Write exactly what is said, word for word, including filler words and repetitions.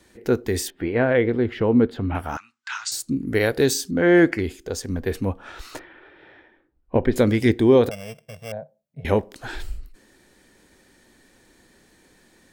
Das wäre eigentlich schon mal zum Herantasten, wäre das möglich, dass ich mir das mal, ob ich es dann wirklich tue oder nicht. Ich habe